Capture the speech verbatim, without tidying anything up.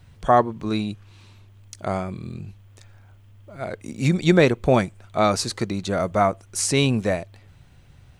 probably um, uh, you you made a point, uh, Sis Khadija, about seeing that